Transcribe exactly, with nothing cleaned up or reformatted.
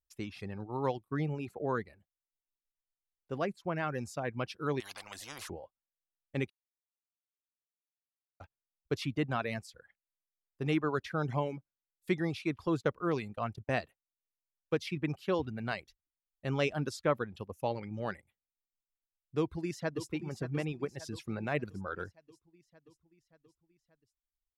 station in rural Greenleaf, Oregon. The lights went out inside much earlier than was usual, and it... but she did not answer. The neighbor returned home, figuring she had closed up early and gone to bed. But she'd been killed in the night, and lay undiscovered until the following morning. Though police had the statements of many witnesses from the night of the murder,